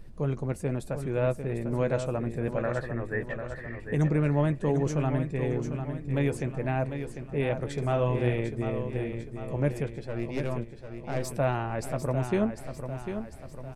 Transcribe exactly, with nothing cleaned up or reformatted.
con el comercio de nuestra ciudad eh, no era solamente de palabras, sino de hechos. En un primer momento hubo solamente un medio centenar eh, aproximado de, de, de, de comercios que se adhirieron a esta, a esta promoción.